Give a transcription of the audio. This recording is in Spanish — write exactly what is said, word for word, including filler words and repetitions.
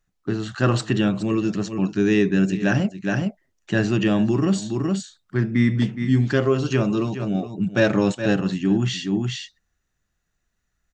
Pues esos carros que llevan como los de transporte de, de reciclaje, reciclaje, que a veces lo llevan burros, burros. Pues vi, vi, vi un carro de esos llevándolo como un perro, dos perros, y yo, uff, yo, uff.